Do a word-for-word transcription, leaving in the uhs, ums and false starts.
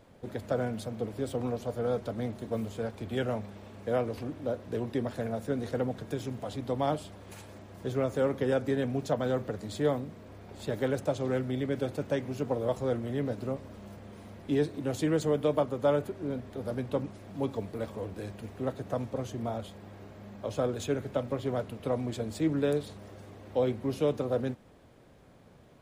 que están en Santa Lucía son unos sacerdotes también que cuando se adquirieron eran los de última generación. Dijéramos que este es un pasito más, es un lanceador que ya tiene mucha mayor precisión. Si aquel está sobre el milímetro, este está incluso por debajo del milímetro, y, es, y nos sirve sobre todo para tratar tratamientos muy complejos de estructuras que están próximas, o sea, lesiones que están próximas a estructuras muy sensibles, o incluso tratamientos